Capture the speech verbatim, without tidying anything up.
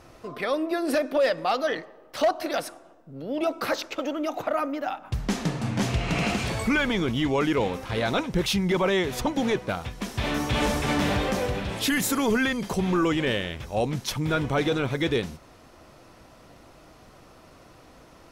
병균세포의 막을 터뜨려서 무력화시켜주는 역할을 합니다. 플레밍은 이 원리로 다양한 백신 개발에 성공했다. 실수로 흘린 콧물로 인해 엄청난 발견을 하게 된